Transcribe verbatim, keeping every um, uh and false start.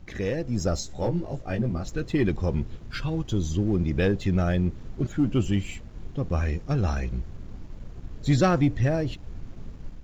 Krähe, die saß fromm auf einem Mast der Telekom, schaute so in die Welt hinein und fühlte sich dabei allein. Sie sah, wie Pärchen